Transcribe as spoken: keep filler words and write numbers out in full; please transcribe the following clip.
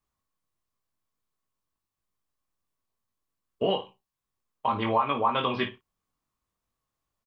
哦，啊，你玩的玩的东西